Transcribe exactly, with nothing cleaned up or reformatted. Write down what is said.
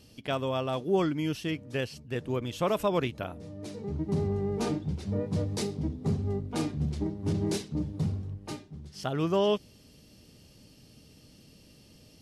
Dedicado a la World Music desde tu emisora favorita. Saludos.